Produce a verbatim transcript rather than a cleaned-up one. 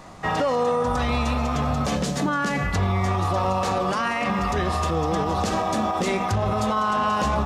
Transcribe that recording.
My tears are like crystals, they cover my